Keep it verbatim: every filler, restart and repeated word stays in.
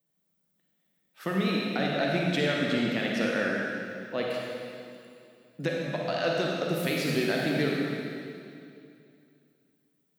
For me, I, I think J R P G mechanics are, are like, the, at, the, at the face of it, I think they're